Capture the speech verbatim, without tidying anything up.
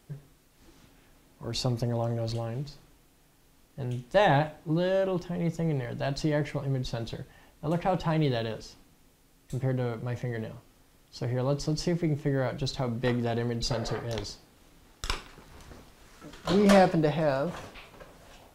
or something along those lines. And that little tiny thing in there, that's the actual image sensor. Now look how tiny that is compared to my fingernail. So here, let's, let's see if we can figure out just how big that image sensor is. We happen to have